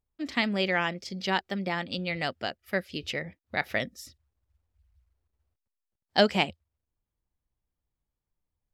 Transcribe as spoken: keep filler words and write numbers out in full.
some time later on to jot them down in your notebook for future reference. Okay.